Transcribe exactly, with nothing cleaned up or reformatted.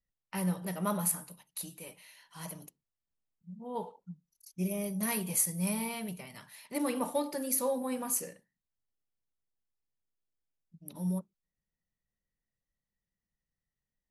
あの、なんかママさんとかに聞いて、ああ、でも、もう、しれないですね、みたいな。でも今本当にそう思います。うん思